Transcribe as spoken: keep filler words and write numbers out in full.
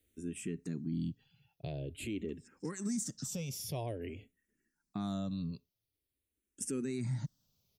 the shit that we uh, cheated, or at least say sorry. Um, so they